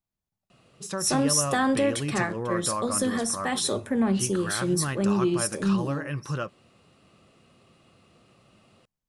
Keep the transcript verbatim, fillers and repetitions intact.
Some standard characters also have special pronunciations when used in memes.